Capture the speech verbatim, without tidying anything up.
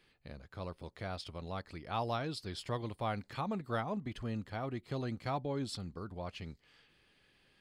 And a colorful cast of unlikely allies, they struggle to find common ground between coyote-killing cowboys and bird-watching